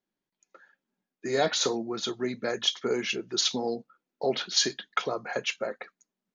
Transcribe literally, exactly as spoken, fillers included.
The Axel was a rebadged version of the small Alt-Cit Club hatchback.